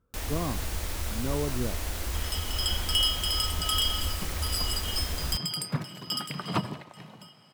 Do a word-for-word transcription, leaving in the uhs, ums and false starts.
Wrong. No address.